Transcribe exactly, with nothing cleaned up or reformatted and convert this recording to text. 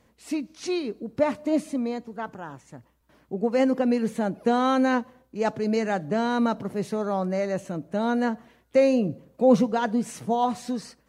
sentir o pertencimento da praça. O governo Camilo Santana e a primeira-dama, a professora Onélia Santana, têm conjugado esforços